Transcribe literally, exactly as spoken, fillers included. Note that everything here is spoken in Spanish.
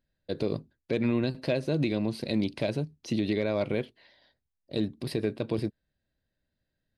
a todo. Pero en una casa, digamos, en mi casa, si yo llegara a barrer, el pues, setenta por ciento